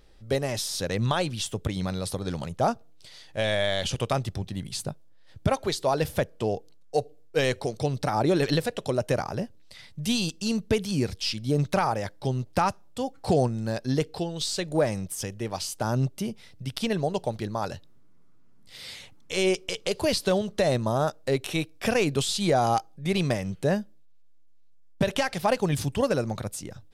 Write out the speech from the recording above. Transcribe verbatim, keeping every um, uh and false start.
benessere mai visto prima nella storia dell'umanità, eh, sotto tanti punti di vista, però questo ha l'effetto op- eh, co- contrario, l'effetto collaterale di impedirci di entrare a contatto con le conseguenze devastanti di chi nel mondo compie il male. E, e, e questo è un tema eh, che credo sia dirimente, perché ha a che fare con il futuro della democrazia.